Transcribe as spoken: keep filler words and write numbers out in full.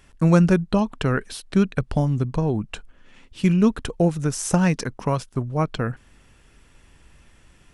And when the doctor stood upon the boat, he looked over the side across the water.